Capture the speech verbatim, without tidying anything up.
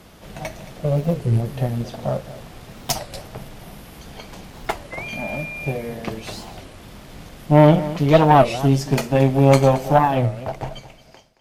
I don't think we have ten spot. Alright, there's... Alright, you gotta watch these because they will go flying.